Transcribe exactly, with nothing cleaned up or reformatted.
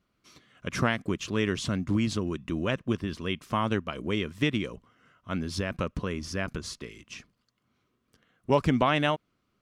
a track which later son Dweezil would duet with his late father by way of video on the Zappa Plays Zappa stage. Well, combine